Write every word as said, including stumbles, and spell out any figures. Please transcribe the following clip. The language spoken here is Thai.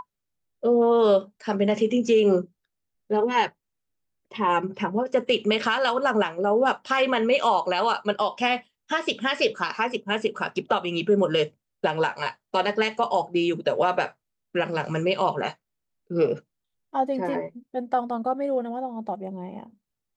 เออทำเป็นอาทิตย์จริงๆแล้วแบบถามถามว่าจะติดไหมคะแล้วหลังๆแล้วแบบไพ่มันไม่ออกแล้วอะมันออกแค่ห้าสิบห้าสิบค่ะห้าสิบห้าสิบค่ะกิ๊บตอบอย่างงี้ไปหมดเลยหลังๆอะตอนแรกๆก็ออกดีอยู่แต่ว่าแบบหลังๆมันไม่ออกแล้วเออเอาจใช่ริงๆเป็นตองตองก็ไม่รู้นะว่าตองจะตอบยังไงอะ